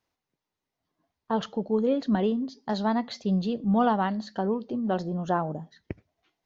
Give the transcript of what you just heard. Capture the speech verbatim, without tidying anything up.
Els cocodrils marins es van extingir molt abans que l'últim dels dinosaures.